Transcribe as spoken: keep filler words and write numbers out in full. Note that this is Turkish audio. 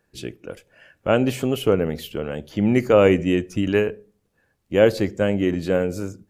gelecekler. Ben de şunu söylemek istiyorum. Yani kimlik aidiyetiyle gerçekten geleceğinizi